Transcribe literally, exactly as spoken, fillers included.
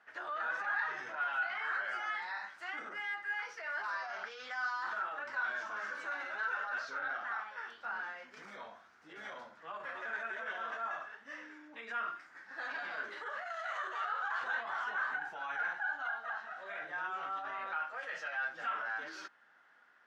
全然やってない人いますよ。ディーラー。なんか一緒や。ディミオン。ディミオン。第三。快咩？OK， かっこいいでしょやんちゃん。